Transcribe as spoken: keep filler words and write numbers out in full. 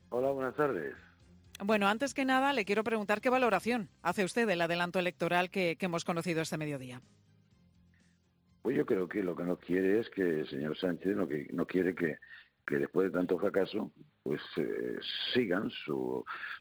Hola, buenas tardes. Bueno, antes que nada, le quiero preguntar qué valoración hace usted del adelanto electoral que, que hemos conocido este mediodía. Pues yo creo que lo que no quiere es que el señor Sánchez no, que, no quiere que, que después de tanto fracaso, pues eh, sigan su,